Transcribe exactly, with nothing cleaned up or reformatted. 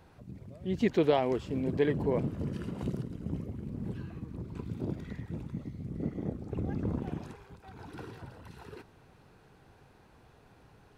Идти туда очень ну, далеко.